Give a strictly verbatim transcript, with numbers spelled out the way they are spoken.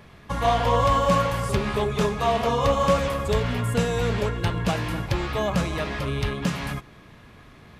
có hối xuân công yêu có hối